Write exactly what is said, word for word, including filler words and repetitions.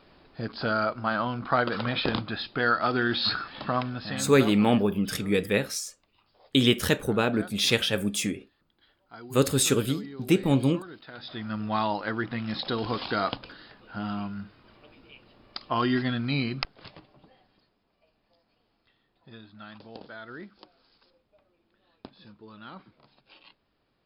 It's uh, my own private mission to spare others from the same. Soit il est membre d'une tribu adverse, et il est très probable qu'il cherche à vous tuer. Votre survie dépend donc all you're going to need is nine volt battery. Simple enough.